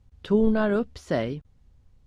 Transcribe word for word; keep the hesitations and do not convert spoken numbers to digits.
tornar upp sig